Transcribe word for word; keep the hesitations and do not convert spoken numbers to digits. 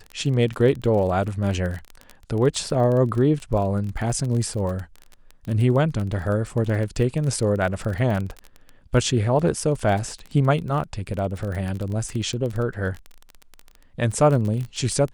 she made great dole out of measure. The which sorrow grieved Balin passingly sore. And he went unto her for to have taken the sword out of her hand. But she held it so fast, he might not take it out of her hand unless he should have hurt her. And suddenly she set